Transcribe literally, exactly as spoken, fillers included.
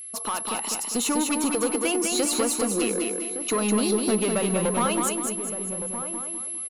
Podcast, the show where we take a look at things just what's weird. Join me, your good buddy Memo Pines.